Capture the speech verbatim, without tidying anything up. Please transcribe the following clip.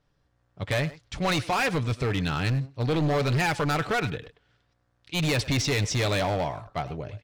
Okay? twenty-five of the thirty-nine, a little more than half, are not accredited. E D S, P C A, and C L A all are, by the way.